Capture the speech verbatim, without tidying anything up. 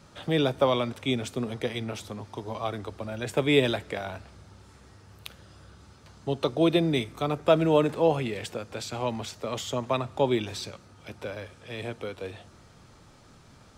millään tavalla nyt kiinnostunut enkä innostunut koko aurinkopaneeleista vieläkään. Mutta kuitenkin kannattaa minua nyt ohjeistaa tässä hommassa, että osaan panna koville se, että ei, ei höpötä.